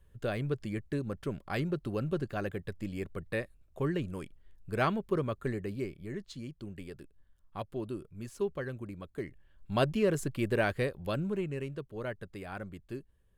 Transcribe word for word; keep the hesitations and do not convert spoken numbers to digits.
ஐம்பத்து எட்டு மற்றும் ஐம்பத்து ஒன்பது காலகட்டத்தில் ஏற்பட்ட கொள்ளை நோய் கிராமப்புற மக்களிடையே எழுச்சியைத் தூண்டியது, அப்போது மிஸோ பழங்குடி மக்கள் மத்திய அரசுக்கு எதிராக வன்முறை நிறைந்த போராட்டத்தை ஆரம்பித்து.